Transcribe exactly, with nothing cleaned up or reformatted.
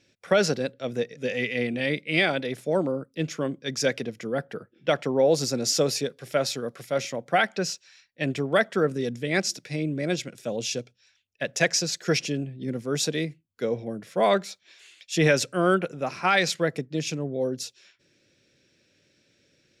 president of the, the A A N A and a former interim executive director. Doctor Rolls is an associate professor of professional practice and director of the Advanced Pain Management Fellowship at Texas Christian University. Go Horned Frogs. She has earned the highest recognition awards